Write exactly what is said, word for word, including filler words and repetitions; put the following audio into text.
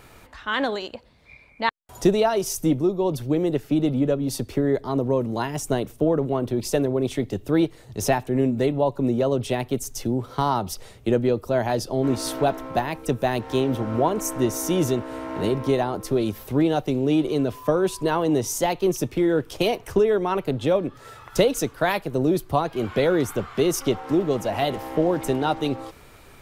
Connolly. Now to the ice, the Blue Golds women defeated U W Superior on the road last night four to one to extend their winning streak to three. This afternoon, they'd welcome the Yellow Jackets to Hobbs. U W Eau Claire has only swept back-to-back games once this season, and they'd get out to a three nothing lead in the first. Now in the second, Superior can't clear. Monica Joden takes a crack at the loose puck and buries the biscuit. Blue Golds ahead four to nothing.